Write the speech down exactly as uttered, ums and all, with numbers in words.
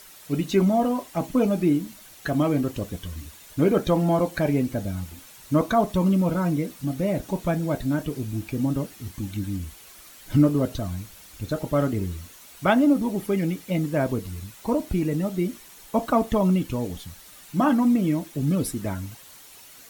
Odiochieng' moro Apuoyo nodhi kama wendo toke tong'. Noyudo tong' moro karieny ka dhahabu. Nokawo tong'ni morange maber kopani wat ng'ato obuke mondo otugi wiye. Nodwa tawe to chako paro diriyo. Bang'e noduogo fwenyo ni en dhahabu adieri. Koro pile ne odhi okawo tong'ni to ouso. Ma nomiyo omewo sidang'.